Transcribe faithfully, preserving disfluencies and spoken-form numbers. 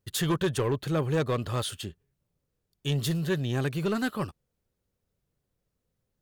କିଛି ଗୋଟେ ଜଳୁଥିଲା ଭଳିଆ ଗନ୍ଧ ଆସୁଚି । ଇଞ୍ଜିନ୍‌ରେ ନିଆଁ ଲାଗିଗଲା ନା କ'ଣ?